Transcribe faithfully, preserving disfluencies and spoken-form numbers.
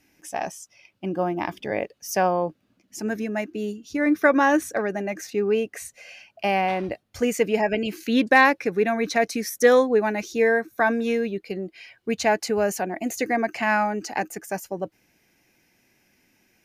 success in going after it. So some of you might be hearing from us over the next few weeks. And please, if you have any feedback, if we don't reach out to you still, we want to hear from you. You can reach out to us on our Instagram account at Successful the